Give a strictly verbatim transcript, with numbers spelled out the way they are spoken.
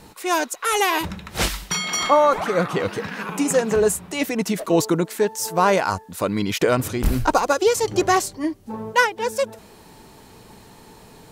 Für uns alle. Okay, okay, okay. Diese Insel ist definitiv groß genug für zwei Arten von Mini-Störenfrieden. Aber, aber wir sind die Besten. Nein, das sind...